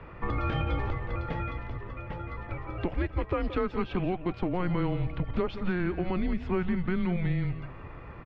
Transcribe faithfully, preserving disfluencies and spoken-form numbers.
תוכנית מאתיים תשע עשרה של רוק בצהריים היום תוקדש לאומנים ישראלים בינלאומיים